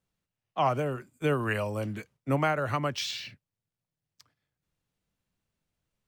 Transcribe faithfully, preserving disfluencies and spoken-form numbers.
Oh, they're they're real, and no matter how much